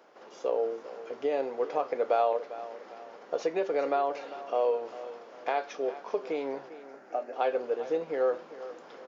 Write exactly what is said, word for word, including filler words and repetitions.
So again, we're talking about a significant amount of actual cooking of the item that is in here